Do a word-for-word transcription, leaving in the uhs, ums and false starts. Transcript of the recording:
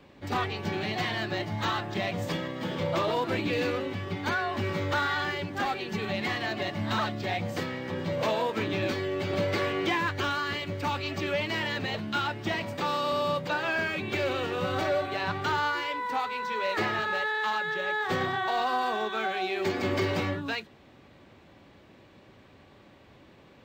Talking to inanimate objects over you. Oh, I'm talking to inanimate objects over you. Yeah, I'm talking to inanimate objects over you. Yeah, I'm talking to inanimate objects over you. Thank you.